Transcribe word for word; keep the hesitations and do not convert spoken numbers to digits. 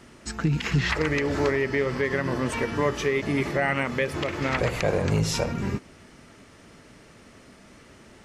Prvi ugovor je bio dve gramofonske ploče i hrana besplatna. Pehare nisam.